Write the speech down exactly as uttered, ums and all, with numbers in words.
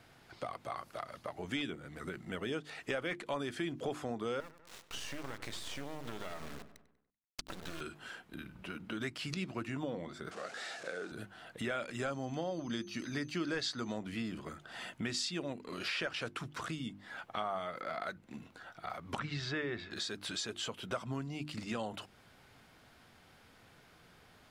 par, par, par, par Ovid, de manière merveilleuse, et avec en effet une profondeur sur la question de la... De, de, de l'équilibre du monde. Euh, il y a, il y a un moment où les dieux, les dieux laissent le monde vivre, mais si on cherche à tout prix à, à, à briser cette, cette sorte d'harmonie qu'il y a entre